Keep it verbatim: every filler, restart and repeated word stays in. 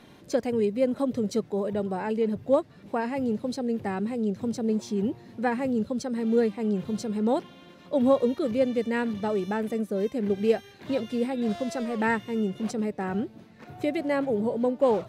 trở thành ủy viên không thường trực của Hội đồng Bảo an Liên Hợp Quốc khóa hai nghìn không trăm lẻ tám đến hai nghìn không trăm lẻ chín và hai nghìn không trăm hai mươi đến hai nghìn không trăm hai mươi mốt, ủng hộ ứng cử viên Việt Nam vào Ủy ban Ranh giới thềm lục địa nhiệm kỳ hai nghìn không trăm hai mươi ba đến hai nghìn không trăm hai mươi tám. Phía Việt Nam ủng hộ Mông Cổ